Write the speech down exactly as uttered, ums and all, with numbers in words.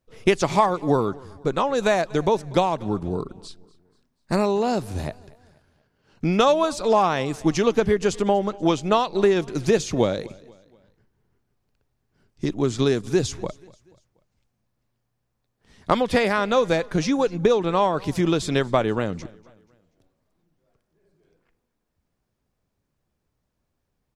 It's a heart word. But not only that, they're both Godward words. And I love that. Noah's life, would you look up here just a moment, was not lived this way. It was lived this way. I'm going to tell you how I know that, because you wouldn't build an ark if you listened to everybody around you.